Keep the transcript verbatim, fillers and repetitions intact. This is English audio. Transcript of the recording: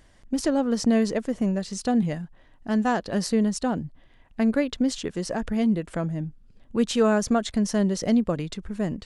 Mister Lovelace knows everything that is done here, and that as soon as done, and great mischief is apprehended from him, which you are as much concerned as anybody to prevent.